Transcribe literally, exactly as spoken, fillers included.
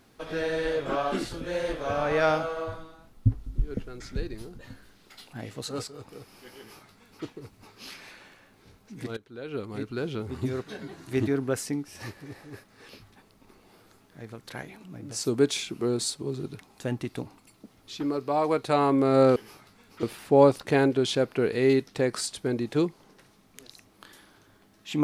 Vasudevaya. You're translating, huh? I was asked. My pleasure, my with, pleasure. With your, with your blessings, I will try my best. So which verse was it? twenty-two. Srimad Bhagavatam, uh, the fourth canto, chapter eight, text twenty-two.